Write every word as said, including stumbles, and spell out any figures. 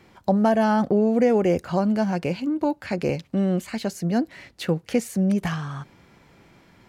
엄마랑 오래오래 건강하게 행복하게 음, 사셨으면 좋겠습니다.